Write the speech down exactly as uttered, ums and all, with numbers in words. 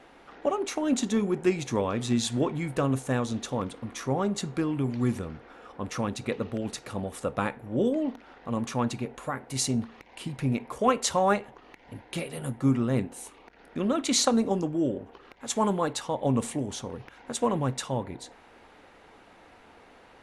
What I'm trying to do with these drives is what you've done a thousand times. I'm trying to build a rhythm. I'm trying to get the ball to come off the back wall, and I'm trying to get practice in keeping it quite tight and getting a good length. You'll notice something on the wall. That's one of my tar on the floor, sorry. That's one of my targets.